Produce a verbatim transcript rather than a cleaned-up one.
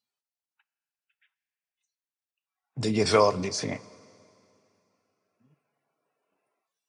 Degli esordi, sì.